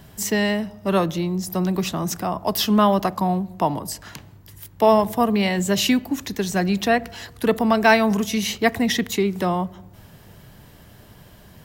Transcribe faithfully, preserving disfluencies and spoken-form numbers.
rodzin z Dolnego Śląska otrzymało taką pomoc w formie zasiłków czy też zaliczek, które pomagają wrócić jak najszybciej do